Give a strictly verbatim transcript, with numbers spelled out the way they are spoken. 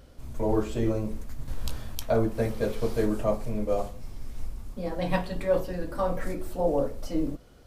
floor, ceiling. I would think that's what they were talking about. Yeah, they have to drill through the concrete floor to